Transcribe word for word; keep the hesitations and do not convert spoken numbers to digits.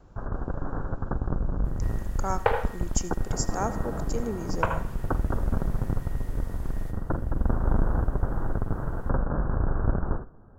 как включить приставку к телевизору.